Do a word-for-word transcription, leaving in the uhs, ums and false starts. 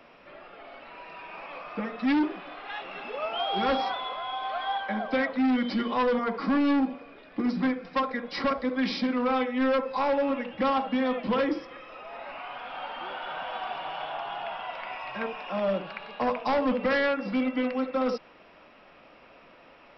Thank you. Yes. And thank you to all of our crew who's been fucking trucking this shit around Europe, all over the goddamn place. And uh, all, all the bands that have been with us.